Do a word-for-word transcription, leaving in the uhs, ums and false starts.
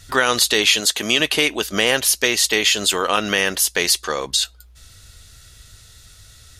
ground stations communicate with manned space stations or unmanned space probes.